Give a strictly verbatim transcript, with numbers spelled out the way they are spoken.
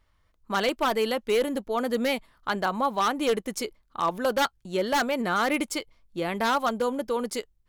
மலைப்பாதையில பேருந்து போனதுமே அந்த அம்மா வாந்தி எடுத்துச்சு, அவ்ளோ தான் எல்லாமே நாறிடுச்சு, ஏன்டா வந்தோம்னு தோணுச்சு.